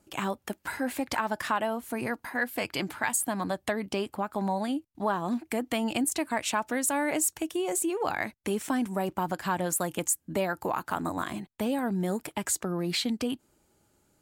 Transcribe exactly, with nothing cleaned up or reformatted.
out the perfect avocado for your perfect impress them on the third date guacamole? Well, good thing Instacart shoppers are as picky as you are. They find ripe avocados like it's their guac on the line. They are milk expiration date